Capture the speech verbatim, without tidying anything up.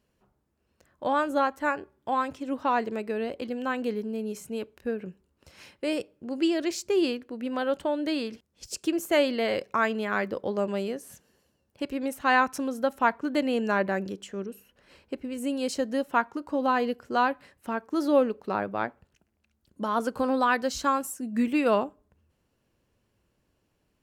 O an zaten o anki ruh halime göre elimden gelenin en iyisini yapıyorum. Ve bu bir yarış değil, bu bir maraton değil. Hiç kimseyle aynı yerde olamayız. Hepimiz hayatımızda farklı deneyimlerden geçiyoruz. Hepimizin yaşadığı farklı kolaylıklar, farklı zorluklar var. Bazı konularda şans gülüyor.